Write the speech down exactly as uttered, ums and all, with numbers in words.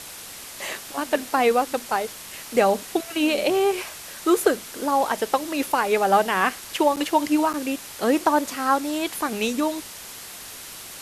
ว่ากันไปว่ากันไปเดี๋ยวพรุ่งนี้เอ๊ะรู้สึกเราอาจจะต้องมีไฟมาแล้วนะช่วงช่วงที่ว่างนี้เอ้ยตอนเช้านี้ฝั่งนี้ยุ่ง